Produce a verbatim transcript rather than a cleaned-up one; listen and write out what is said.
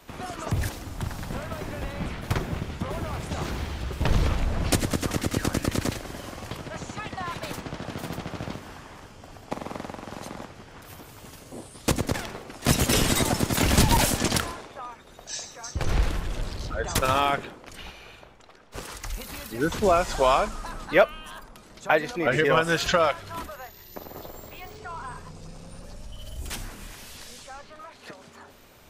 Nice knock. Is this the last squad? Yep. I just need right to here behind this truck.